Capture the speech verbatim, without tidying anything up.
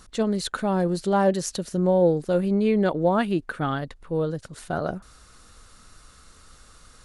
Johnny's cry was loudest of them all, though he knew not why he cried, poor little fellow.